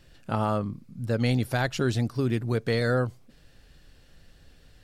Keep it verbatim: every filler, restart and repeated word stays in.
Um, the manufacturers included Whip Air,